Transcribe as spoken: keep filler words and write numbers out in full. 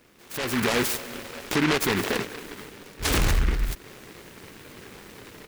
Fuzzy dice, pretty much anything.